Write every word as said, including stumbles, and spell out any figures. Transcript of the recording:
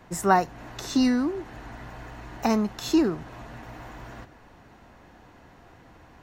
It's like Q and Q.